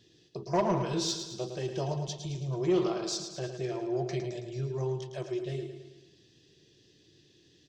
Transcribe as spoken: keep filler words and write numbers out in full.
The problem is that they don't even realize that they are walking a new road every day.